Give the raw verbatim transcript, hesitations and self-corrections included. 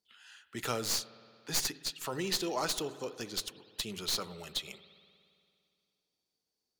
Because this, t- for me, still, I still think this team's a seven-win team.